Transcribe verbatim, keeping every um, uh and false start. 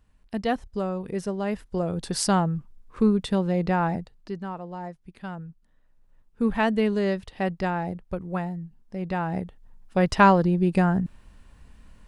A death blow is a life blow to some, who till they died did not alive become, who had they lived had died, but when they died, vitality begun.